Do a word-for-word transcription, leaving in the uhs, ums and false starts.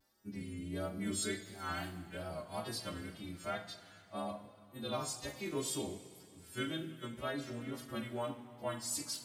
the uh, music and uh, artist community. In fact, uh, in the last decade or so, women comprised only of twenty-one point six